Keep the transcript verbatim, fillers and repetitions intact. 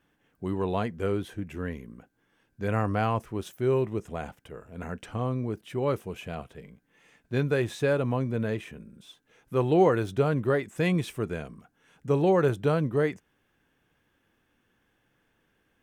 We were like those who dream. Then our mouth was filled with laughter, and our tongue with joyful shouting. Then they said among the nations, The Lord has done great things for them. The Lord has done great things.